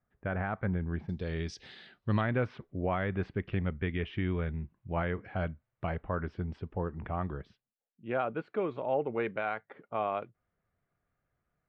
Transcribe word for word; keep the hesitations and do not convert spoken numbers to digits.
that happened in recent days. Remind us why this became a big issue and why it had bipartisan support in Congress. Yeah, this goes all the way back uh,